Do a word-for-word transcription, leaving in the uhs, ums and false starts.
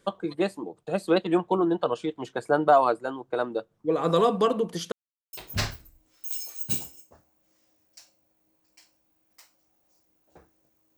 تنقي الجسم وتحس بقيه اليوم كله ان انت نشيط مش كسلان بقى وهزلان والكلام ده. والعضلات برضو بتشتغل.